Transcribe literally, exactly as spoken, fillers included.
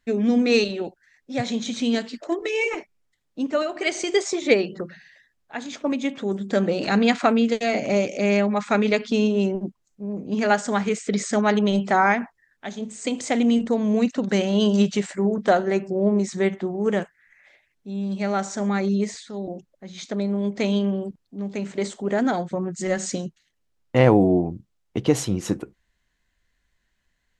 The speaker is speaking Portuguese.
no meio e a gente tinha que comer. Então eu cresci desse jeito. A gente come de tudo também. A minha família é, é uma família que, em relação à restrição alimentar, a gente sempre se alimentou muito bem, e de fruta, legumes, verdura. E em relação a isso, a gente também não tem, não tem frescura, não, vamos dizer assim. É o. É que assim, você